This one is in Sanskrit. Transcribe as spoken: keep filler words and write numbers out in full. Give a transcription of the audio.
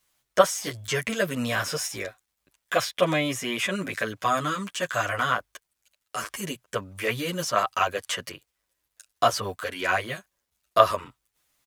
तस्य जटिलविन्यासस्य, कस्टमैसेशन् विकल्पानां च कारणात् अतिरिक्तव्ययेन सह आगच्छति। असौकर्याय अहं